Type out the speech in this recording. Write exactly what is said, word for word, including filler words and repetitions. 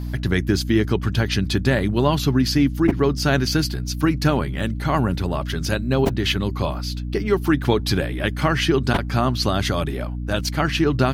Activate this vehicle protection today. Will also receive free roadside assistance, free towing, and car rental options at no additional cost. Get your free quote today at carshield dot com slash audio. That's carshield dot com.